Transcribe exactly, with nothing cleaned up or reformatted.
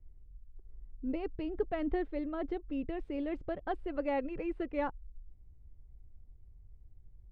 में pink panther फिल्मा च पीटर सेलर्स पर हस्से बगैर निं रेही सकेआ।